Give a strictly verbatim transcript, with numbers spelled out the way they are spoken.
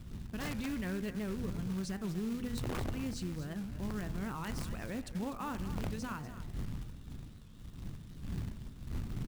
But I do know that no woman was ever wooed as hotly as you were, or ever, I swear it, more ardently desired.